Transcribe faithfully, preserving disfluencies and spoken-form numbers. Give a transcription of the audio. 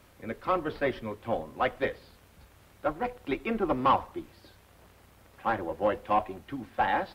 in a conversational tone, like this, directly into the mouthpiece. Try to avoid talking too fast